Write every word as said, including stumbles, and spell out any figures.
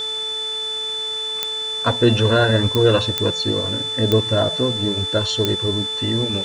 A peggiorare ancora la situazione è dotato di un tasso riproduttivo molto